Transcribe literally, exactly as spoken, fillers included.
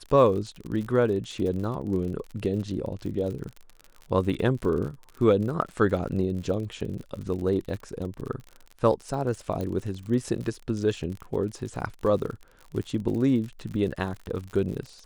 disposed, regretted she had not ruined Genji altogether, while the emperor, who had not forgotten the injunction of the late ex-emperor, felt satisfied with his recent disposition towards his half-brother, which he believed to be an act of goodness.